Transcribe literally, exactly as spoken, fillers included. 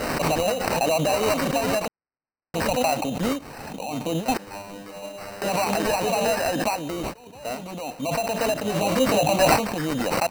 Alors d'ailleurs, c'est pas une ça pas accompli, on peut dire. Elle parle de choses dedans. Mais en fait, quand elle a téléchargé, c'est la première chose que je veux dire.